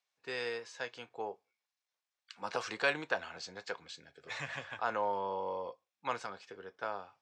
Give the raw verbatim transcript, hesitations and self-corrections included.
で、最近こうまた振り返りみたいな話になっちゃうかもしれないけどあのー、マヌさんが来てくれた